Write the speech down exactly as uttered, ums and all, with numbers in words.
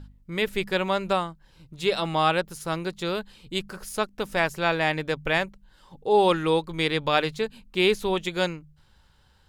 में फिकरमंद आं जे अमारत संघ च इक सख्त फैसला लैने दे परैंत्त होर लोक मेरे बारे च केह् सोचङन।